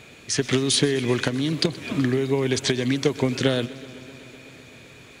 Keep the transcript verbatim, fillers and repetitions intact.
Se produce el volcamiento, luego el estrellamiento contra el